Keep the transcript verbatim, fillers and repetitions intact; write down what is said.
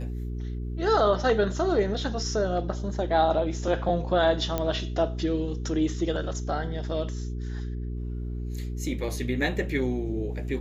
Io, sai, pensavo che invece fosse abbastanza cara, visto che comunque è, diciamo, la città più turistica della Spagna, forse. Sì, possibilmente più, è più